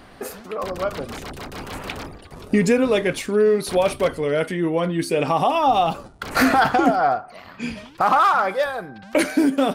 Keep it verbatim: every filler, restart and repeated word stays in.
Look at all the weapons. You did it like a true swashbuckler. After you won, you said, "Ha ha!" Ha ha! Ha ha! Again!